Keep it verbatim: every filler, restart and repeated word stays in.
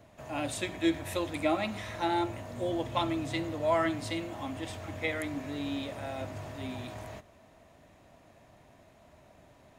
Uh, super duper filter going. Um, all the plumbing's in, the wiring's in. I'm just preparing the uh, the